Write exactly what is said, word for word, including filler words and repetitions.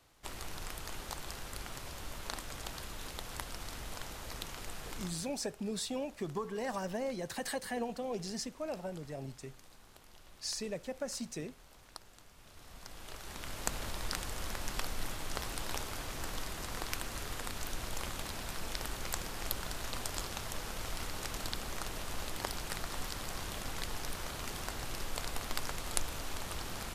Ils ont cette notion que Baudelaire avait il y a très très très longtemps. Il disait, c'est quoi la vraie modernité? C'est la capacité